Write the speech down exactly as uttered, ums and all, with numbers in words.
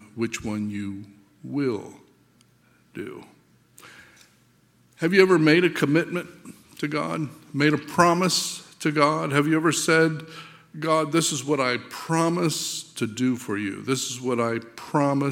which one you will do. Have you ever made a commitment to God? Made a promise to God? Have you ever said, God, this is what I promise to do for you. This is what I promise